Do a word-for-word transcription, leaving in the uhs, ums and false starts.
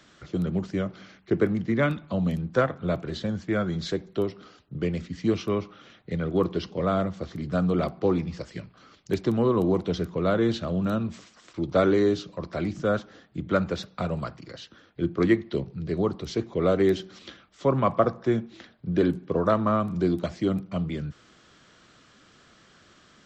región de Murcia, que permitirán aumentar la presencia de insectos beneficiosos en el huerto escolar, facilitando la polinización. De este modo, los huertos escolares aunan frutales, hortalizas y plantas aromáticas. El proyecto de huertos escolares forma parte del programa de educación ambiental.